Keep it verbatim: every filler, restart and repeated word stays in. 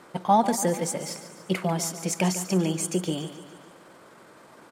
all the surfaces. It was disgustingly sticky.